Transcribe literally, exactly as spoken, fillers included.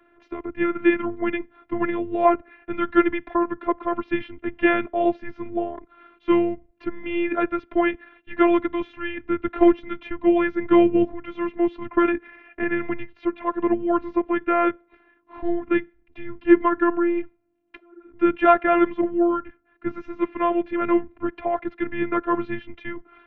stuff. At the end of the day, they're winning. They're winning a lot, and they're going to be part of a cup conversation again all season long. So to me, at this point, you got to look at those three, the, the coach and the two goalies, and go, well, who deserves most of the credit? And then when you start talking about awards and stuff like that, who, like, do you give Montgomery the Jack Adams Award? Because this is a phenomenal team. I know Rick Tocchet's going to be in that conversation too.